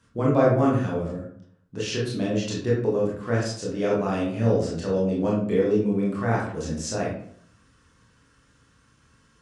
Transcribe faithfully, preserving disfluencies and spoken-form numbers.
One by one, however, the ships managed to dip below the crests of the outlying hills until only one barely moving craft was in sight.